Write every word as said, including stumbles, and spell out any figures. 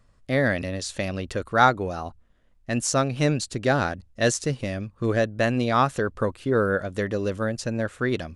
Aaron and his family took Raguel, and sung hymns to God, as to him who had been the author procurer of their deliverance and their freedom.